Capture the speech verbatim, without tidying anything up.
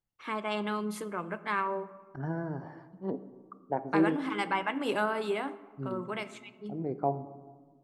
Hai tay anh ôm xương rồng rất đau. À, đặc Bài bánh gì? hay là bài bánh mì ơi gì đó. Ừ, Ừ, của Đạt Suy. bánh mì không.